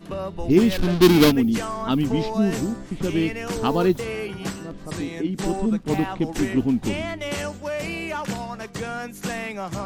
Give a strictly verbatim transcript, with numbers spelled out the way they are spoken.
হে সুন্দরী রমণী, আমি বিষ্ণুর রূপ হিসাবে খাবারের এই প্রথম পদক্ষেপটি গ্রহণ করি।